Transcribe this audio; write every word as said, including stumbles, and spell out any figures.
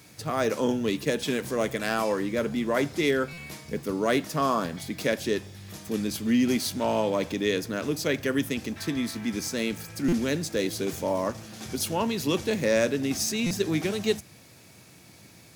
tide only, catching it for like an hour. You got to be right there at the right times to catch it when it's really small like it is. Now, it looks like everything continues to be the same through Wednesday so far, but Swami's looked ahead and he sees that we're going to get